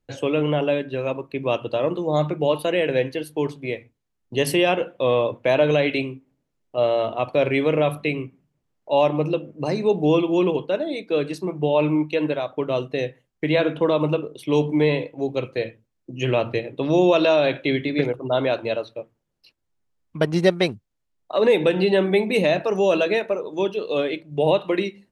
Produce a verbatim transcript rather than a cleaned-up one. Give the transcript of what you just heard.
सोलंग नाला जगह की बात बता रहा हूँ, तो वहाँ पे बहुत सारे एडवेंचर स्पोर्ट्स भी हैं। जैसे यार पैराग्लाइडिंग, आपका रिवर राफ्टिंग, और मतलब भाई वो गोल गोल होता है ना एक, जिसमें बॉल के अंदर आपको डालते हैं, फिर यार थोड़ा मतलब स्लोप में वो करते हैं, झुलाते हैं, तो वो वाला एक्टिविटी भी है, मेरे को नाम याद नहीं आ रहा उसका। Bungee jumping. अब नहीं, बंजी जंपिंग भी है पर वो अलग है, पर वो जो अ, एक बहुत बड़ी